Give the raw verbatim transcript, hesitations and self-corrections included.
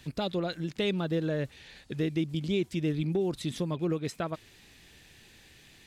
La, il tema del, de, dei biglietti, dei rimborsi, insomma quello che stava